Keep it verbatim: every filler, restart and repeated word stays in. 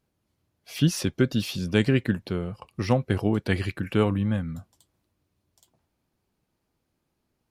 Fils et petit-fils d'agriculteurs, Jean Perrot est agriculteur lui-même.